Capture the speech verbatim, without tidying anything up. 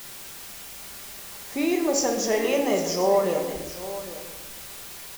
фильмы с анджелиной джоли